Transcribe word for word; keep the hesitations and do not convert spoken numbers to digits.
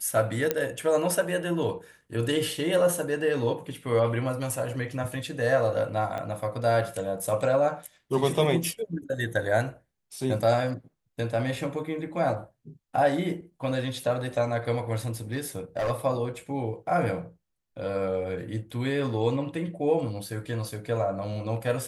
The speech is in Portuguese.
sabia da, tipo, ela não sabia da Elo. Eu deixei ela saber da Elo, porque, tipo, eu abri umas mensagens meio que na frente dela, da- na, na faculdade, tá ligado? Só pra ela ficar com um pouco de Robustamente. ciúmes ali, tá ligado? Sim. Tentar, tentar mexer um pouquinho ali com ela. Aí, quando a gente tava deitado na cama conversando sobre isso, ela falou, tipo, ah, meu, ah, e tu e Elo não tem como, não sei o que, não sei o que lá, não, não quero